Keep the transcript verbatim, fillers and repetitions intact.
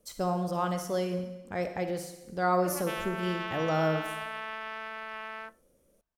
films, honestly. I, I just, they're always so kooky. I love